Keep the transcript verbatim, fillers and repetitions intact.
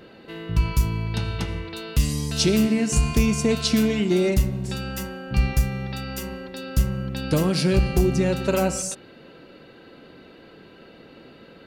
Через тысячу лет тоже будет рас.